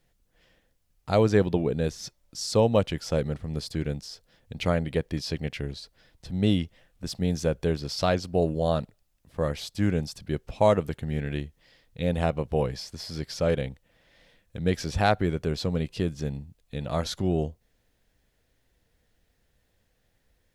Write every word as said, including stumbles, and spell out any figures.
I was able to witness so much excitement from the students in trying to get these signatures. To me, this means that there's a sizable want for our students to be a part of the community and have a voice. This is exciting. It makes us happy that there's so many kids in, in our school